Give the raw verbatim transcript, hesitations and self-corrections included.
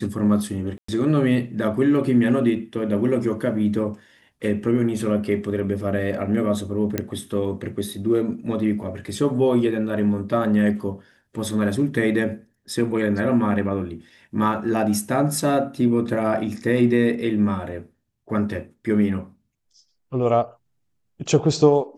informazioni, perché secondo me, da quello che mi hanno detto e da quello che ho capito, è proprio un'isola che potrebbe fare al mio caso proprio per questo, per questi due motivi qua, perché se ho voglia di andare in montagna, ecco, posso andare sul Teide, se ho voglia di andare al mare, vado lì. Ma la distanza tipo tra il Teide e il mare, quant'è più o meno? Allora, c'è questo